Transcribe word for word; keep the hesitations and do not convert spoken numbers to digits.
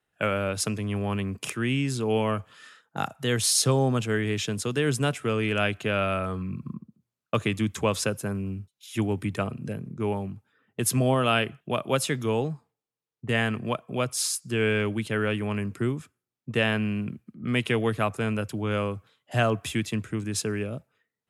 uh, something you want to increase, or uh, there's so much variation. So there's not really like, um, okay, do twelve sets and you will be done, then go home. It's more like, what what's your goal? Then what what's the weak area you want to improve? Then make a workout plan that will help you to improve this area.